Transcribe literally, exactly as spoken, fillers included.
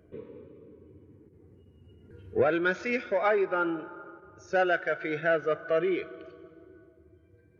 والمسيح أيضا سلك في هذا الطريق،